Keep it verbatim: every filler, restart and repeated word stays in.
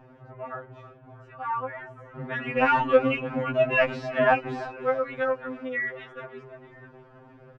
March. Two hours. And now looking for the next steps. Where we go from here is that we